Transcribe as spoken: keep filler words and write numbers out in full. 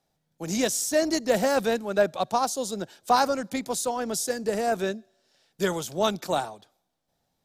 When he ascended to heaven, when the apostles and the five hundred people saw him ascend to heaven, there was one cloud.